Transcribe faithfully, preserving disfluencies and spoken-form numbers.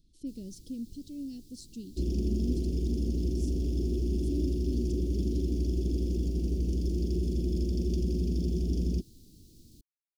figures came pattering up the street and moved into place.